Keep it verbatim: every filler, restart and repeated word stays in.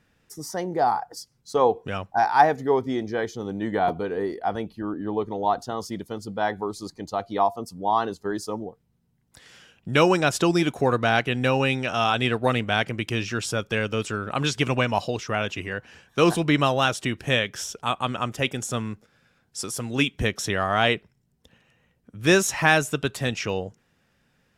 It's the same guys. So yeah. I, I have to go with the injection of the new guy, but I think you're you're looking a lot. Tennessee defensive back versus Kentucky offensive line is very similar. Knowing I still need a quarterback and knowing uh, I need a running back, and because you're set there, those are I'm just giving away my whole strategy here. Those will be my last two picks. I, I'm I'm taking some some leap picks here. All right, this has the potential